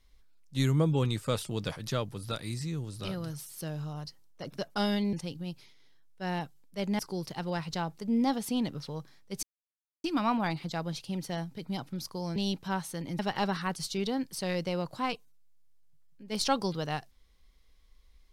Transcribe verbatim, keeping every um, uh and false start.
Do you remember when you first wore the hijab? Was that easy or was that? It was so hard. Like the own take me, but they'd never school to ever wear hijab. They'd never seen it before. They'd seen my mum wearing hijab when she came to pick me up from school. And any person never ever had a student, so they were quite. They struggled with it.